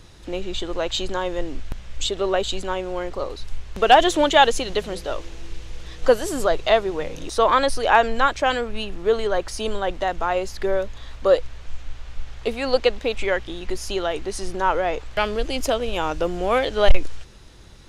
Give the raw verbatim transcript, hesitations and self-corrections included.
Nikki should look like she's not even should look like she's not even wearing clothes. But I just want y'all to see the difference though, because this is like everywhere. So honestly, I'm not trying to be really like seem like that biased girl, but if you look at the patriarchy, you can see like this is not right. I'm really telling y'all, the more like